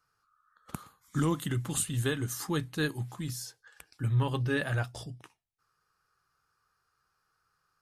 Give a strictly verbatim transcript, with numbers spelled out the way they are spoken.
L'eau qui le poursuivait le fouettait aux cuisses, le mordait à la croupe.